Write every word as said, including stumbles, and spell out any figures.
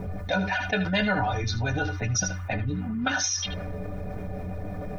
Don't have to memorize whether things are feminine or masculine.